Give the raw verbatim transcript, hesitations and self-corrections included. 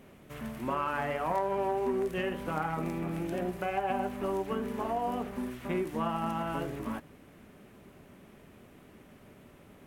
My oldest son in battle was lost. He was my